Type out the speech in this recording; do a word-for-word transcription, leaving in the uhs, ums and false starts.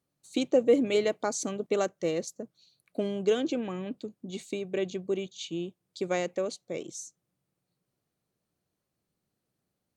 fita vermelha passando pela testa, com um grande manto de fibra de buriti que vai até os pés.